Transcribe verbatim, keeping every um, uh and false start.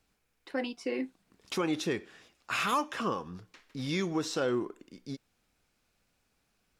twenty-two. twenty-two. How come you were so...